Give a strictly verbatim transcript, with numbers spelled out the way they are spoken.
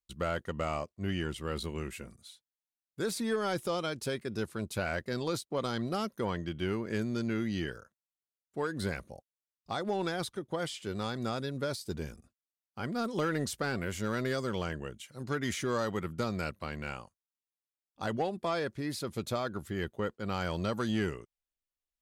back about New Year's resolutions. This year I thought I'd take a different tack and list what I'm not going to do in the new year. For example, I won't ask a question I'm not invested in. I'm not learning Spanish or any other language. I'm pretty sure I would have done that by now. I won't buy a piece of photography equipment I'll never use.